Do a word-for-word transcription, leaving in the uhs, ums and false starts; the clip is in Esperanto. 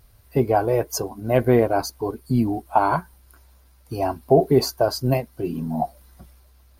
egaleco ne veras por iu "a", tiam P estas ne primo.